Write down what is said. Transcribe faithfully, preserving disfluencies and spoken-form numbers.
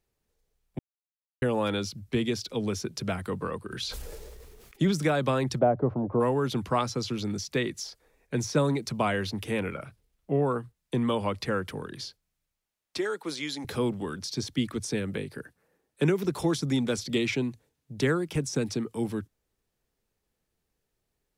Carolina's biggest illicit tobacco brokers. He was the guy buying tobacco from growers and processors in the States and selling it to buyers in Canada, or in Mohawk territories. Derek was using code words to speak with Sam Baker, and over the course of the investigation, Derek had sent him over